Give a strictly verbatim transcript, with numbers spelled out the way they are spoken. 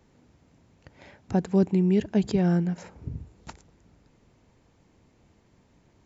подводный мир океанов